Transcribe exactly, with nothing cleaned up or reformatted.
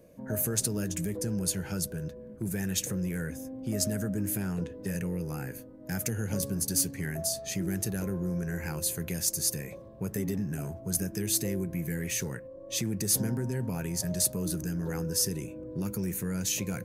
Her first alleged victim was her husband, who vanished from the earth. He has never been found, dead or alive. After her husband's disappearance, she rented out a room in her house for guests to stay. What they didn't know was that their stay would be very short. She would dismember their bodies and dispose of them around the city. Luckily for us, she got